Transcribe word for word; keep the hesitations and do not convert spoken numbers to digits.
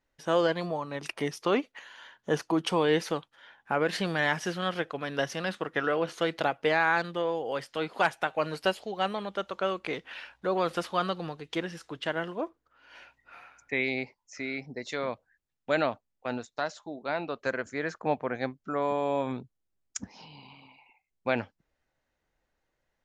estado de ánimo en el que estoy, escucho eso. A ver si me haces unas recomendaciones porque luego estoy trapeando o estoy ju- hasta cuando estás jugando, ¿no te ha tocado que luego cuando estás jugando como que quieres escuchar algo? Sí, sí, de hecho, bueno, cuando estás jugando, ¿te refieres como por ejemplo, bueno,